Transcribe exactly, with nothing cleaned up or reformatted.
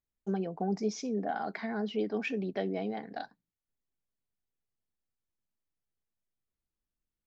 那么有攻击性的，看上去都是离得远远的。